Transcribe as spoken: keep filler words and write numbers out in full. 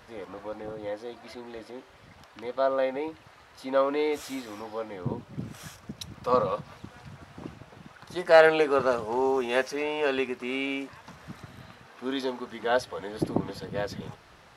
हेर्नुपर्ने हो। यहाँ चाहिँ एक किसिमले चाहिँ नेपाललाई नै चिनाउने चिज हुनुपर्ने हो। तर के कारणले गर्दा हो यहाँ चाहिँ अलिकति टुरिज्मको विकास भने जस्तो हुन सकेको छैन।